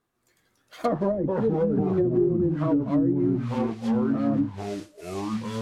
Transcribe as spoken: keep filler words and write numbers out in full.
All right, good evening, everyone, and how are you? How are you? Um,